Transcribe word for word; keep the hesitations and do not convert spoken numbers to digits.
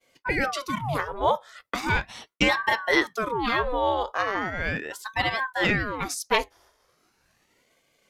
Ci torniamo eh, e a Peppe torniamo a sapere. Aspetta.